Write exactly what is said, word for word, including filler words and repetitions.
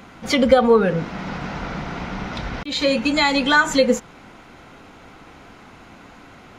എടുക്കാൻ പോവുകയാണ്. ഷേക്ക് ഞാൻ ഈ ഗ്ലാസ്സിലേക്ക്